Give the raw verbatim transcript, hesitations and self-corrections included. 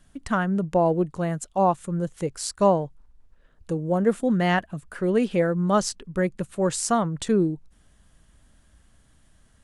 Every time the ball would glance off from the thick skull. The wonderful mat of curly hair must break the foursome too.